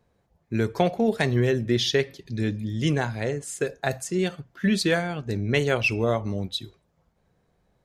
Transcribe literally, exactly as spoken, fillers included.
Le concours annuel d'échecs de Linares attire plusieurs des meilleurs joueurs mondiaux.